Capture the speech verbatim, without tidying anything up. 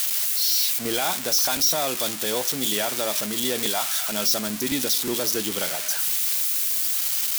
Milà descansa al panteó familiar de la família Milà en el cementiri d'Esplugues de Llobregat.